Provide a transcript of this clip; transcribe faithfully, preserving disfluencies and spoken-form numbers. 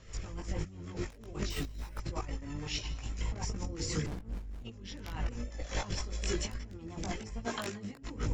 стало для меня очень актуальным. Мужчина проснулась и выживает. А в соцсетях на меня нарисована на виду.